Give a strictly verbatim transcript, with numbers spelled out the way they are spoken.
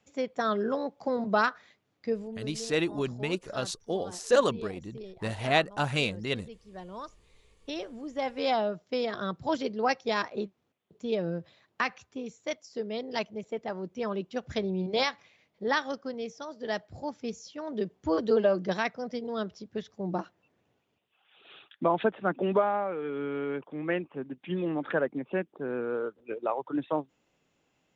C'est un long combat que vous menez. And he said it would make us all celebrated that had a hand in it. Et vous avez euh, fait un projet de loi qui a été euh, acté cette semaine. La Knesset a voté en lecture préliminaire la reconnaissance de la profession de podologue. Racontez-nous un petit peu ce combat. Bah en fait, c'est un combat euh, qu'on mène depuis mon entrée à la Knesset, euh, la reconnaissance